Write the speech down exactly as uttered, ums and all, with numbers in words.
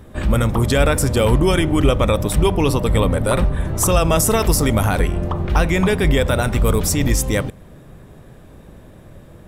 menempuh jarak sejauh dua ribu delapan ratus dua puluh satu kilometer selama seratus lima hari. Agenda kegiatan anti korupsi di setiap